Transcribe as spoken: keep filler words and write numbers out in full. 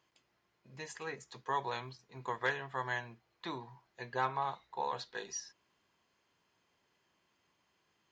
This leads to problems in converting from n to a gamma color space.